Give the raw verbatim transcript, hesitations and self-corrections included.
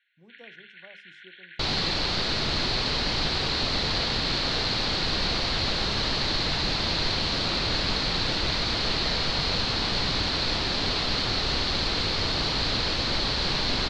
Muita gente vai assistir até no